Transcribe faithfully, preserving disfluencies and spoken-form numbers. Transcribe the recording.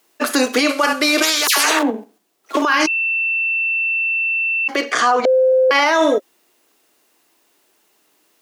หนังสือพิมพ์วันนี้ไม่ยังทำไมเป็นข่าวแล้ว